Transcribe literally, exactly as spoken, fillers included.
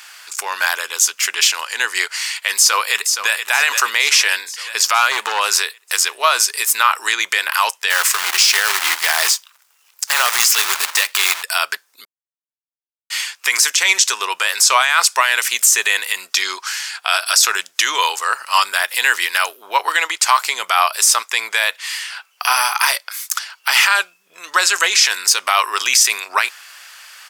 formatted as a traditional interview, and so it so that, that information, as valuable as it as it was, it's not really been out there for me to share with you guys. And obviously, with a decade, uh, things have changed a little bit, and so I asked Brian if he'd sit in and do uh, a sort of do-over on that interview. Now, what we're going to be talking about is something that uh, I I had reservations about releasing right